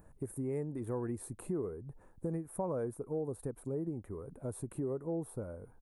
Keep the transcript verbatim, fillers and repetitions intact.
If the end is already secured, then it follows that all the steps leading to it are secured also.